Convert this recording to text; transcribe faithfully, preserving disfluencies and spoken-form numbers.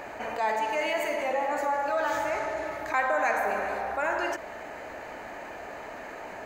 કાચી કેરી હશે ત્યારે એનો સ્વાદ કેવો લાગશે? ખાટો લાગશે. પરંતુ